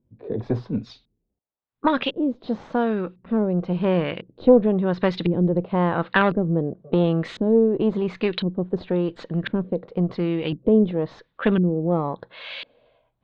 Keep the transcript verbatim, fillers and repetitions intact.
existence. Mark, it is just so harrowing to hear children who are supposed to be under the care of our government being so easily scooped up off the streets and trafficked into a dangerous criminal world.